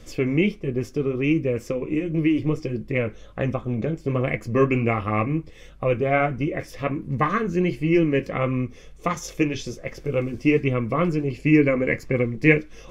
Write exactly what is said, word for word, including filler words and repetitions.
ist für mich eine Distillerie, der so irgendwie, ich musste der einfach einen ganz normalen Ex-Bourbon da haben, aber der, die Ex haben wahnsinnig viel mit ähm, Fassfinishes experimentiert, die haben wahnsinnig viel damit experimentiert